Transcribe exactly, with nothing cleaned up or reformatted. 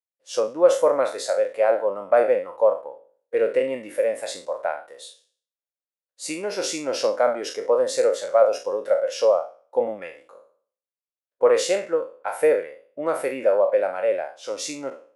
Son dúas formas de saber que algo non vai ben no corpo, pero teñen diferenzas importantes. Signos ou signos son cambios que poden ser observados por outra persoa, como un médico. Por exemplo, a febre, unha ferida ou a pel amarela son signos